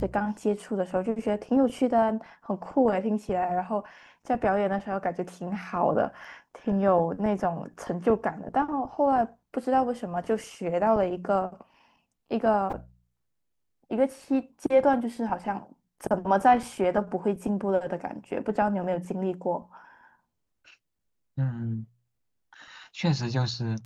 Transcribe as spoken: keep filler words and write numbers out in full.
就刚接触的时候就觉得挺有趣的，很酷诶，听起来，然后在表演的时候感觉挺好的，挺有那种成就感的。但后来不知道为什么就学到了一个一个一个期阶段，就是好像怎么在学都不会进步了的感觉，不知道你有没有经历过？嗯，确实就是